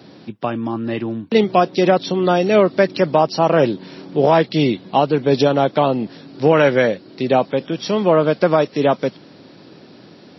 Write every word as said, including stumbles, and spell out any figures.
պայմաններում։ Իմ պատկերացումն այն է, որ պետք է բացառել ուղղակի ադրբեջանական որևէ տիրապետություն, որովհետև այդ տիրապետությունը